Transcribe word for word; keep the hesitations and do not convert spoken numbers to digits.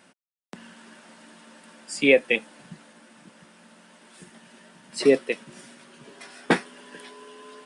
siete, siete